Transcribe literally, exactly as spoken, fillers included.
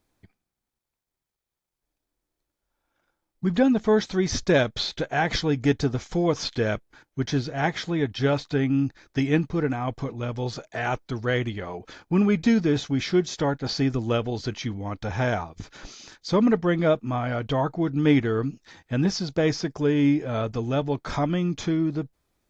We've done the first three steps to actually get to the fourth step, which is actually adjusting the input and output levels at the radio. When we do this, we should start to see the levels that you want to have. So I'm going to bring up my uh, Darkwood meter, and this is basically uh, the level coming to the